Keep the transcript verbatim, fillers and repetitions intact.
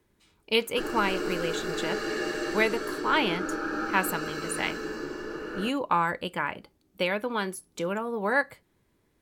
It's a client relationship where the client has something to say. You are a guide. They are the ones doing all the work.